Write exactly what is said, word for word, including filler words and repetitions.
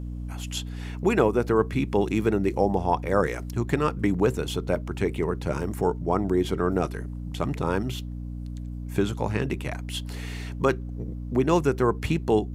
We know that there are people even in the Omaha area who cannot be with us at that particular time for one reason or another, sometimes physical handicaps. But we know that there are people